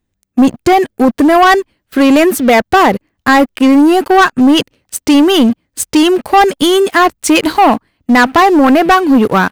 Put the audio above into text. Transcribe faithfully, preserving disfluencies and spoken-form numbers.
ᱢᱤᱫᱴᱟᱝ ᱩᱛᱱᱟᱹᱣᱟᱱ ᱯᱷᱨᱤᱞᱮᱱᱥ ᱵᱮᱯᱟᱨ ᱟᱨ ᱠᱤᱨᱤᱧᱤᱭᱟᱹ ᱠᱚᱣᱟᱜ ᱢᱤᱫ ᱥᱴᱤᱢᱤᱝ ᱴᱤᱢ ᱠᱷᱚᱱ ᱤᱧ ᱟᱨ ᱪᱮᱫ ᱦᱚᱸ ᱱᱟᱯᱟᱭ ᱢᱚᱱᱮ ᱵᱟᱝ ᱦᱩᱭᱩᱜᱼᱟ ᱾